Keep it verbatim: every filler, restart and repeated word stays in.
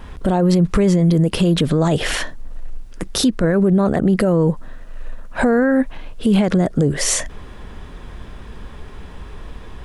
but I was imprisoned in the cage of life. The keeper would not let me go. Her he had let loose.